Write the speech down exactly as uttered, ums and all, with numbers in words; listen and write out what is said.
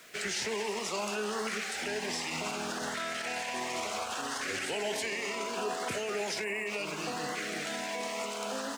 Quelque chose en nous de très décidé, cette volonté de prolonger la nuit.